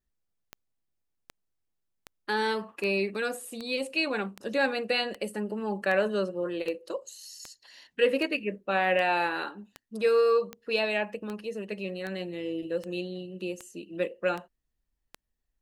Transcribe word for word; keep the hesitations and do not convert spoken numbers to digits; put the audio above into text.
Ah, ok. Bueno, sí, es que, bueno, últimamente han- están como caros los boletos. Pero fíjate que para... Yo fui a ver Arctic Monkeys ahorita que vinieron en el dos mil diez, y- ver- perdón.